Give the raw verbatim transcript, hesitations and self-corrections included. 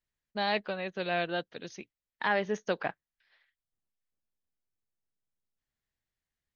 Nada con eso, la verdad, pero sí, a veces toca.